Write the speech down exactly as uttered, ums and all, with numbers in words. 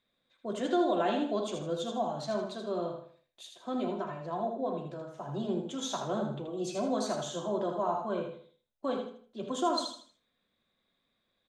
我觉得我来英国久了之后，好像这个喝牛奶然后过敏的反应就少了很多。以前我小时候的话会会也不算是。